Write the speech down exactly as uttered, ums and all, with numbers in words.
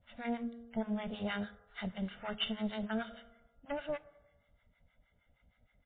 Trent and Lydia had been fortunate enough never